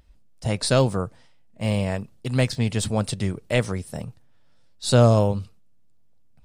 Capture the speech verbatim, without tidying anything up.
takes over, and it makes me just want to do everything. So